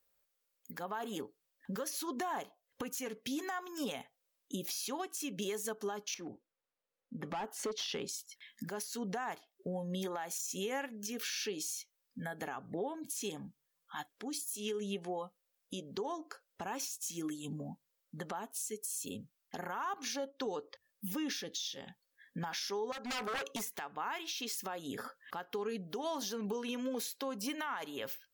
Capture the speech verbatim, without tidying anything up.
Говорил: «Государь, потерпи на мне, и все тебе заплачу». двадцать шесть. Государь, умилосердившись над рабом тем, отпустил его, и долг простил ему. двадцать семь. Раб же тот, вышедший, нашел одного из товарищей своих, который должен был ему сто динариев,